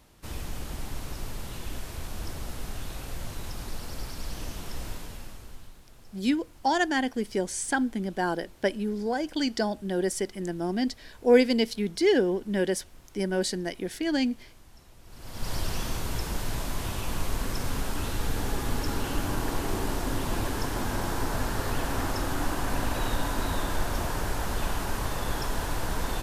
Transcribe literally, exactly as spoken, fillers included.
You automatically feel something about it, but you likely don't notice it in the moment, or even if you do notice the emotion that you're feeling,